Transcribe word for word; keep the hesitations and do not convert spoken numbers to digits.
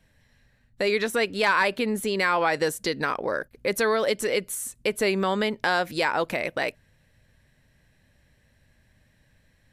that you're just like, yeah, I can see now why this did not work. It's a real, it's, it's, it's a moment of, yeah, okay, like,